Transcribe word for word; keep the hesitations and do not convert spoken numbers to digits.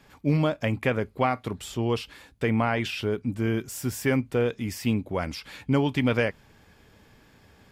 Uma em cada quatro pessoas tem mais de sessenta e cinco anos. Na última década,